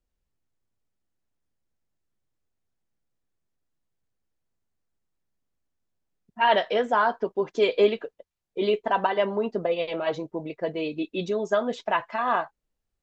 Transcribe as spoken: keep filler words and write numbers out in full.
Cara, exato, porque ele, ele trabalha muito bem a imagem pública dele. E de uns anos pra cá,